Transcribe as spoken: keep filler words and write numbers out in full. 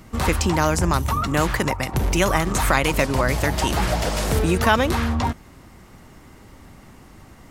fifteen dollars a month, no commitment. Deal ends Friday, February thirteenth. You coming?